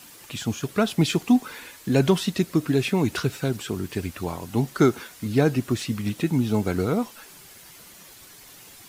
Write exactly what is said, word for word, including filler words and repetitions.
qui sont sur place, mais surtout, la densité de population est très faible sur le territoire. Donc, euh, il y a des possibilités de mise en valeur.